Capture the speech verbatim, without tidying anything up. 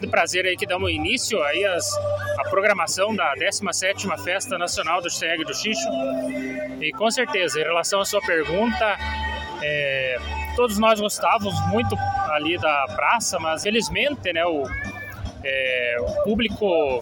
Prazer aí que damos início aí as, a programação da décima sétima Festa Nacional do Chitanhega do Xixo. E com certeza, em relação à sua pergunta, é, todos nós gostávamos muito ali da praça, mas felizmente, né, o, é, o público